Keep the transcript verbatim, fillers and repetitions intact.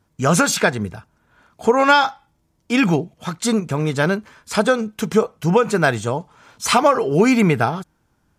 여섯 시까지입니다. 코로나십구 확진 격리자는 사전투표 두 번째 날이죠. 삼월 오일입니다.